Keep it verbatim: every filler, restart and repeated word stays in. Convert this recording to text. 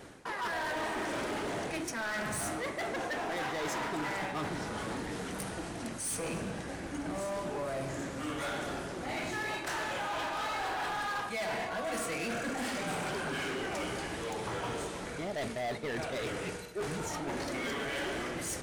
Good times. We have days of good times. Let's see. Oh boy. Yeah, I want to see. Yeah, that bad hair day.